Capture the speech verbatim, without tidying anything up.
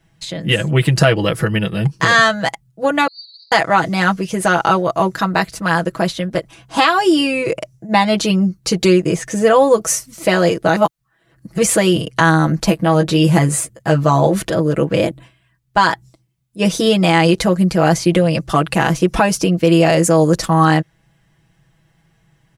Yeah, we can table that for a minute then. Yeah. Um, well, no, that right now because I, I, I'll come back to my other question. But how are you managing to do this? Because it all looks fairly like obviously um, technology has evolved a little bit, but you're here now, you're talking to us, you're doing a podcast, you're posting videos all the time.